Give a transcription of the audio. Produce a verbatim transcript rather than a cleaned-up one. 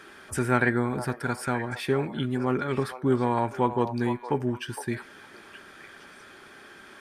Cezarego zatracała się i niemal rozpływała w łagodnej, powłóczystej